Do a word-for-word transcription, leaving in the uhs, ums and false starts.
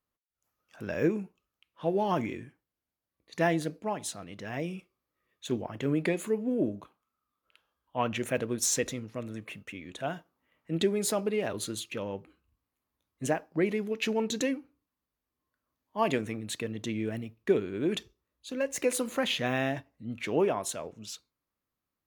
Hello, how are you? Today is a bright sunny day, so why don't we go for a walk? Aren't you fed up with sitting in front of the computer and doing somebody else's job? Is that really what you want to do? I don't think it's going to do you any good, so let's get some fresh air and enjoy ourselves.